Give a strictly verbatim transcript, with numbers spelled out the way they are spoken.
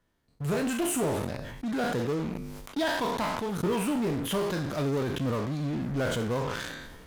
wręcz dosłowne. I dlatego jako tako rozumiem, co ten algorytm robi i dlaczego